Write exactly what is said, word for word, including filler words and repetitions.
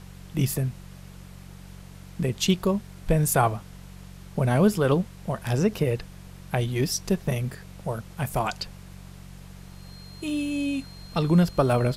Dicen. De chico pensaba. When I was little, or as a kid, I used to think, or I thought. Y algunas palabras